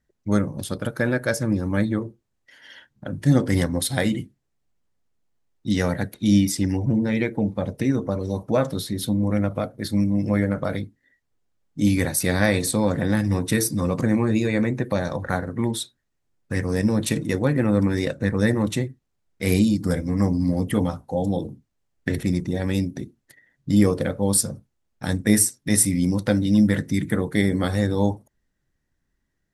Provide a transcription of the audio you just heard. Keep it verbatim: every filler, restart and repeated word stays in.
Bueno, nosotros acá en la casa, mi mamá y yo, antes no teníamos aire. Y ahora hicimos un aire compartido para los dos cuartos. Sí, es un muro en la pared, es un hoyo en la pared. Y gracias a eso, ahora en las noches, no lo prendemos de día, obviamente, para ahorrar luz. Pero de noche, y igual yo no duermo de día, pero de noche, ey, duerme uno mucho más cómodo, definitivamente. Y otra cosa, antes decidimos también invertir, creo que más de dos